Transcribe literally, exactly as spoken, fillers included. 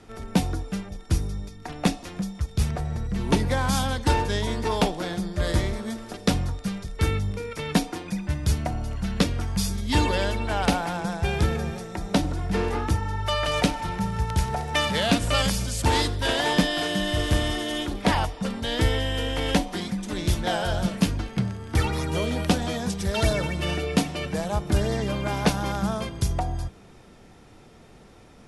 We got a good thing going, baby. You and I. Yeah, such a sweet thing happening between us. I know your friends tell you that I play around.